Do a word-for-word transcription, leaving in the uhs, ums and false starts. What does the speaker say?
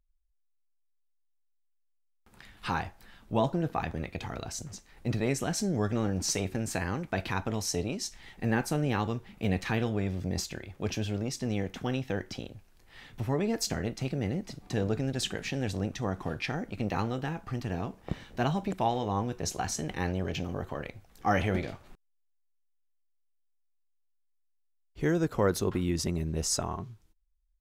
Hi, welcome to five minute Guitar Lessons. In today's lesson, we're going to learn Safe and Sound by Capital Cities, and that's on the album In a Tidal Wave of Mystery, which was released in the year twenty thirteen. Before we get started, take a minute to look in the description. There's a link to our chord chart. You can download that, print it out. That'll help you follow along with this lesson and the original recording. All right, here we go. Here are the chords we'll be using in this song.